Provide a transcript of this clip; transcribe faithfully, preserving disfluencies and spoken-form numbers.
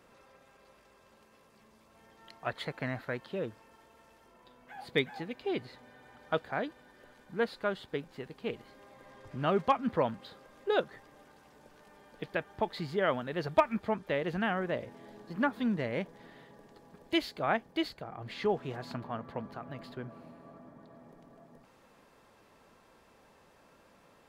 I check an F A Q. Speak to the kid. Okay, let's go speak to the kid. No button prompt. Look, if that Poxy Zero on there, there's a button prompt there, there's an arrow there. There's nothing there. This guy, this guy, I'm sure he has some kind of prompt up next to him.